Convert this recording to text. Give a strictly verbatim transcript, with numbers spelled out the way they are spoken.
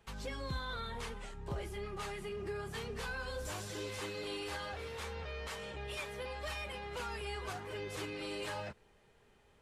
you want. Boys and boys and girls and girls, welcome to New York. It's been waiting for you, welcome to New York.